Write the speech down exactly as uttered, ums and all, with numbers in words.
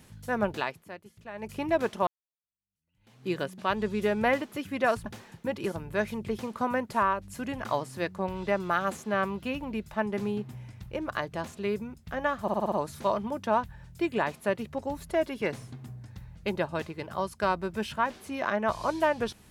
wenn man gleichzeitig kleine Kinder betreut. Iris Brandewide meldet sich wieder aus mit ihrem wöchentlichen Kommentar zu den Auswirkungen der Maßnahmen gegen die Pandemie im Alltagsleben einer Hausfrau und Mutter, die gleichzeitig berufstätig ist. In der heutigen Ausgabe beschreibt sie eine Online-Beschreibung